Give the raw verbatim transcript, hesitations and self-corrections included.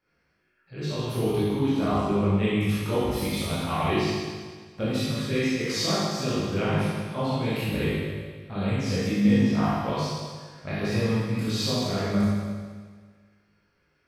Dus als bijvoorbeeld de koers daalt door een negatief koopadvies van een analist, dan is hij nog steeds exact hetzelfde bedrijf als een week geleden. Alleen ze heeft die lens aangepast. Maar ja, dat is helemaal niet interessant waar ik naar